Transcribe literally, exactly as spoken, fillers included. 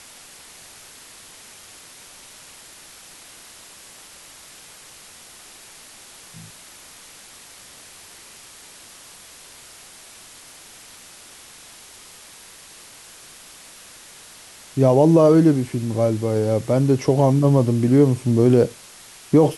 Ya vallahi öyle bir film galiba ya. Ben de çok anlamadım biliyor musun? Böyle yok